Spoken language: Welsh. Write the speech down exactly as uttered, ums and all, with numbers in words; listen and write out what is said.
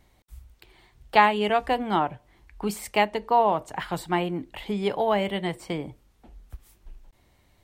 Gair o gyngor, gwisga dy got achos mae'n rhy oer yn y tŷ.